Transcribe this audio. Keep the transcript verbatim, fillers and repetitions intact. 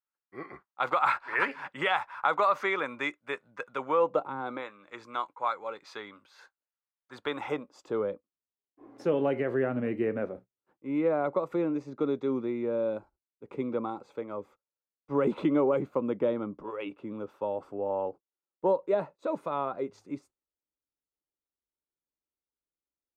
Mm. I've got really, yeah. I've got a feeling the, the the world that I'm in is not quite what it seems. There's been hints to it. So, like every anime game ever. Yeah, I've got a feeling this is going to do the uh, the Kingdom Hearts thing of breaking away from the game and breaking the fourth wall. But yeah, so far it's it's